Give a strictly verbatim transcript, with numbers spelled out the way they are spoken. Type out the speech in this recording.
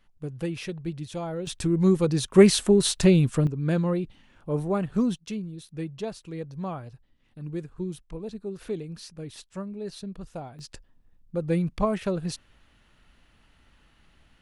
but they should be desirous to remove a disgraceful stain from the memory of one whose genius they justly admired, and with whose political feelings they strongly sympathized. But the impartial his